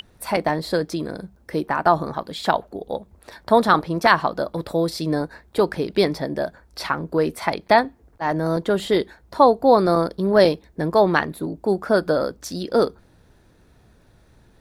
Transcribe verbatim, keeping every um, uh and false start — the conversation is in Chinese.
菜单设计呢可以达到很好的效果哦。通常评价好的お通し呢就可以变成的常规菜单。来呢就是透过呢因为能够满足顾客的饥饿，